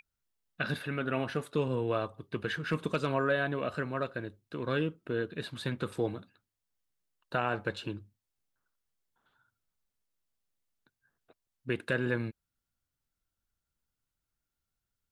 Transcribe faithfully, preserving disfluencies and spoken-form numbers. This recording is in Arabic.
آخر فيلم دراما شفته هو كنت بشوف شفته كذا مرة يعني، وآخر مرة كانت قريب، آه، اسمه سنت اوف وومن بتاع الباتشينو. بيتكلم